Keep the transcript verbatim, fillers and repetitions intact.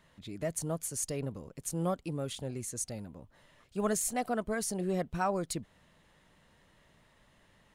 That's not sustainable. It's not emotionally sustainable. You want to snack on a person who had power to